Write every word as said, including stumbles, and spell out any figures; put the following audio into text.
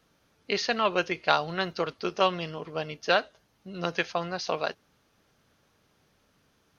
Essent el Vaticà un entorn totalment urbanitzat, no té fauna salvatge.